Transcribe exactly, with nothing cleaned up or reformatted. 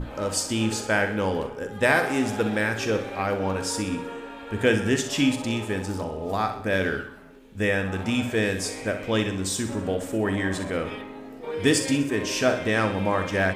of Steve Spagnuolo. That is the matchup I want to see, because this Chiefs defense is a lot better than the defense that played in the Super Bowl four years ago. This defense shut down Lamar Jackson.